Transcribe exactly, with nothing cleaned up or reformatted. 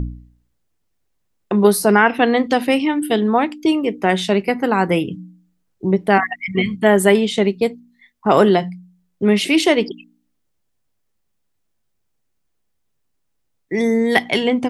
بص، انا عارفة ان انت فاهم في الماركتينج بتاع الشركات العادية، بتاع ان انت زي شركات. هقول لك، مش في شركات. لا، اللي انت